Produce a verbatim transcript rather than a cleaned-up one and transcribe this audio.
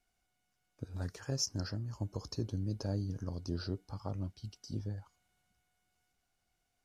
La Grèce n'a jamais remporté de médaille lors des Jeux paralympiques d'hiver.